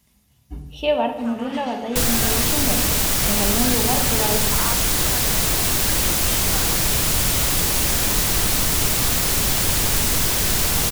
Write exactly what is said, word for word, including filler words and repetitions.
Gebhard murió en la batalla contra los hunos, en algún lugar fuera de Huns.